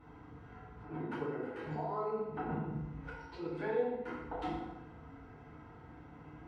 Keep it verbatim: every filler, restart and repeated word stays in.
We put it on to the fitting.